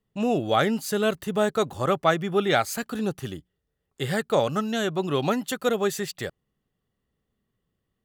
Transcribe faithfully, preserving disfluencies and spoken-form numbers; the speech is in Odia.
ମୁଁ ୱାଇନ୍ ସେଲାର୍ ଥିବା ଏକ ଘର ପାଇବି ବୋଲି ଆଶା କରି ନଥିଲି, ଏହା ଏକ ଅନନ୍ୟ ଏବଂ ରୋମାଞ୍ଚକର ବୈଶିଷ୍ଟ୍ୟ।